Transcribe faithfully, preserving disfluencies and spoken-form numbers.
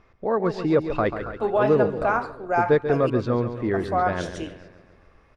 Or was he a piker, a little one, the victim of his own fears and vanity?